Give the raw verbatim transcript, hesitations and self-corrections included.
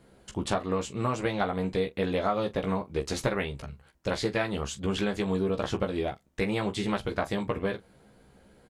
escucharlos nos venga a la mente el legado eterno de Chester Bennington. Tras siete años de un silencio muy duro tras su pérdida, tenía muchísima expectación por ver